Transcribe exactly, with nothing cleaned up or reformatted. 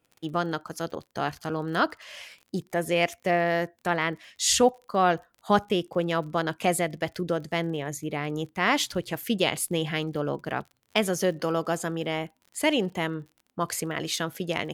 vannak az adott tartalomnak. Itt azért uh, talán sokkal hatékonyabban a kezedbe tudod venni az irányítást, hogyha figyelsz néhány dologra. Ez az öt dolog az, amire szerintem maximálisan figyelni